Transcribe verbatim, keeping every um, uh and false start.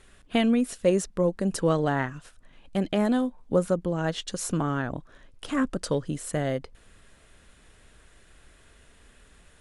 Henry's face broke into a laugh, and Anna was obliged to smile. "Capital," he said.